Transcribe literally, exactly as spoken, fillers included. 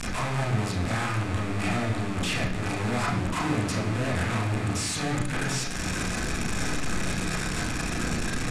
follows around the garden, checking around cool to their home circus.